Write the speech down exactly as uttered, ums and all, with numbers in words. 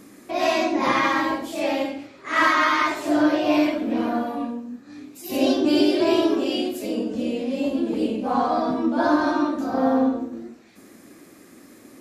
Ten lat się, a co je w nią? Cingi-lingi, cingi-lingi, bom, bom, bom.